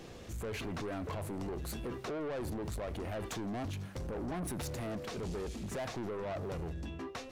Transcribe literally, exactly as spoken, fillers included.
freshly ground coffee looks. It always looks like you have too much, but once it's tamped, it'll be at exactly the right level.